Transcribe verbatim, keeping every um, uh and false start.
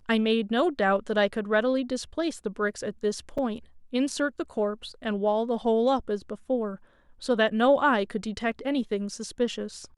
I made no doubt that I could readily displace the bricks at this point, insert the corpse, and wall the hole up as before, so that no eye could detect anything suspicious.